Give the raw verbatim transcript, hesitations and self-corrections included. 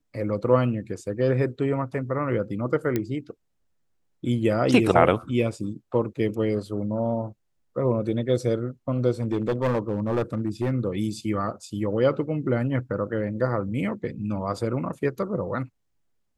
el otro año, que sé que es el tuyo más temprano, y a ti no te felicito. Y ya, Sí, y eso, claro. y así, porque pues uno, pues uno tiene que ser condescendiente con lo que uno le están diciendo. Y si va, si yo voy a tu cumpleaños, espero que vengas al mío, que no va a ser una fiesta, pero bueno.